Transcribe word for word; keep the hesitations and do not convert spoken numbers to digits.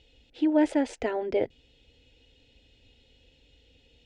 He was astounded.